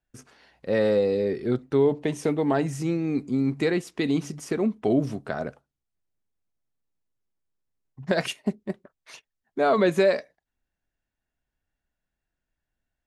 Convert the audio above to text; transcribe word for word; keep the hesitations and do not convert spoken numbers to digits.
É, eu tô pensando mais em, em ter a experiência de ser um polvo, cara. Não, mas é.